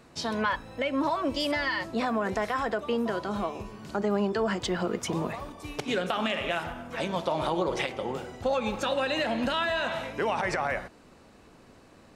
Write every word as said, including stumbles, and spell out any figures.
順物，你唔好唔見啊！以後無論大家去到邊度都好，我哋永遠都會係最好嘅姊妹。呢兩包咩嚟㗎？喺我檔口嗰度踢到嘅，破完就係你哋紅太啊！你話係就係啊！